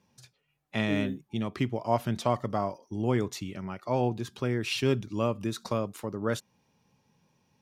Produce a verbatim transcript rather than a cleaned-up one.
And, mm-hmm. you know, people often talk about loyalty and like, oh, this player should love this club for the rest.